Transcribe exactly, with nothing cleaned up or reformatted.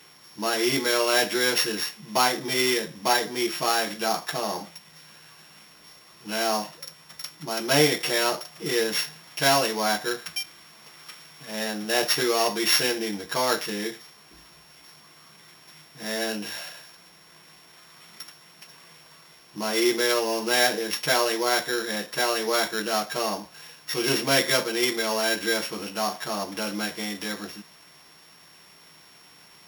My email address is bite me at bite me five dot com. Now, my main account is Tallywhacker, and that's who I'll be sending the car to. And my email on that is tallywhacker at tallywhacker dot com. So just make up an email address with a .com. Doesn't make any difference.